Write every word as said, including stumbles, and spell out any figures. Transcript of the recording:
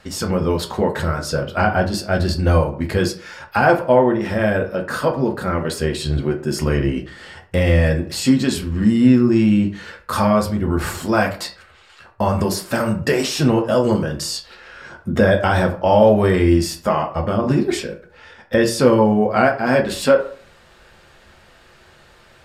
some of those core concepts. I, I just I just know because I've already had a couple of conversations with this lady, and she just really caused me to reflect on those foundational elements that I have always thought about leadership. And so I, I had to shut